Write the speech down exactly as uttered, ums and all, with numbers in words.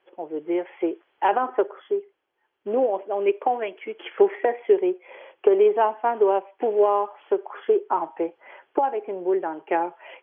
Ce qu'on veut dire, c'est avant de se coucher, nous, on, on est convaincus qu'il faut s'assurer que les enfants doivent pouvoir se coucher en paix, pas avec une boule dans le cœur.